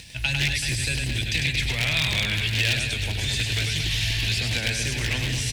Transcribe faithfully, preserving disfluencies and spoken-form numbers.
annexer ça de territoire, le vidéaste propose cette fois-ci de s'intéresser aux gens d'ici.